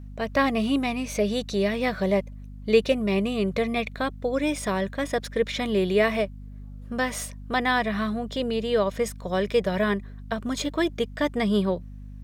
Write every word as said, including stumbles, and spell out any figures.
पता नहीं मैंने सही किया या गलत, लेकिन मैंने इंटरनेट का पूरे साल का सब्सक्रिप्शन ले लिया है। बस मना रहा हूँ कि मेरी ऑफ़िस कॉल के दौरान अब मुझे कोई दिक्कत नहीं हो।